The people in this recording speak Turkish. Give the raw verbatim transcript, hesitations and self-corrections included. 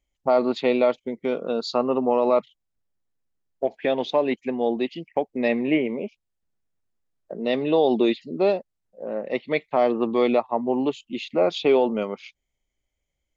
tarzı şeyler çünkü e, sanırım oralar okyanusal iklim olduğu için çok nemliymiş. Nemli olduğu için de e, ekmek tarzı böyle hamurlu işler şey olmuyormuş.